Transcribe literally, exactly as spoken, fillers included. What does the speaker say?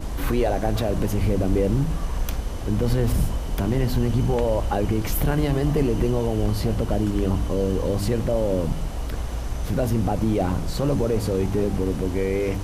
Fui a la cancha del P S G también. Entonces también es un equipo al que extrañamente le tengo como cierto cariño o, o cierto, cierta simpatía. Solo por eso, ¿viste? Por, porque